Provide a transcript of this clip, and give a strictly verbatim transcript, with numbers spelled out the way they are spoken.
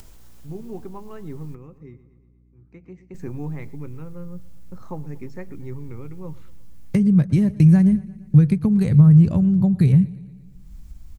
muốn mua cái món đó nhiều hơn nữa thì cái cái cái sự mua hàng của mình nó nó nó không thể kiểm soát được nhiều hơn nữa, đúng không? Ê, nhưng mà ý là tính ra nhé, với cái công nghệ mà như ông ông kể ấy,